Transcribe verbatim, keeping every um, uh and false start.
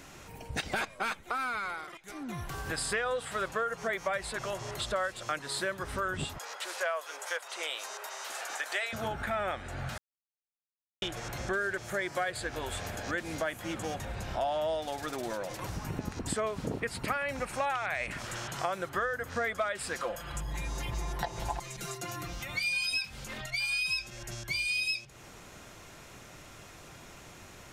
The sales for the Bird of Prey bicycle starts on December first, two thousand fifteen. The day will come. Bird of Prey bicycles ridden by people all over the world. So it's time to fly on the Bird of Prey bicycle.